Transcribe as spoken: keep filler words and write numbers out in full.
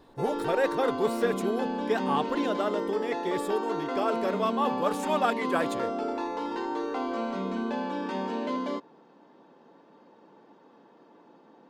હું ખરેખર ગુસ્સે છું કે આપણી અદાલતોને કેસોનો નિકાલ કરવામાં વર્ષો લાગી જાય છે.